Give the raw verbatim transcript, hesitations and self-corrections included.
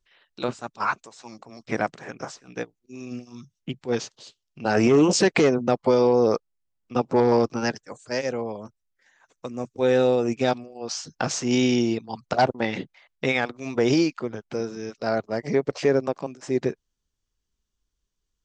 Los zapatos son como que la presentación de uno. Y pues nadie dice que no puedo, no puedo tener chofer o, o no puedo, digamos, así montarme en algún vehículo. Entonces, la verdad que yo prefiero no conducir.